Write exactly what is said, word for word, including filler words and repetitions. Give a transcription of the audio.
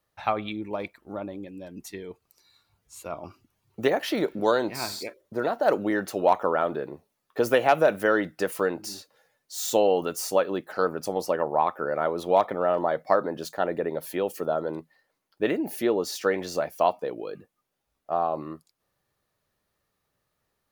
how you like running in them too. So they actually weren't, yeah, yeah. they're not that weird to walk around in because they have that very different mm-hmm. sole that's slightly curved. It's almost like a rocker. And I was walking around in my apartment just kind of getting a feel for them, and they didn't feel as strange as I thought they would. Um,